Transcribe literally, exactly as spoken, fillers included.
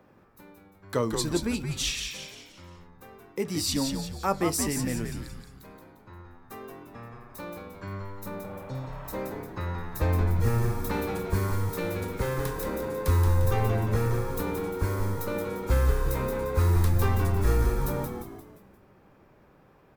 Go to the Beach, édition A B C Mélodie.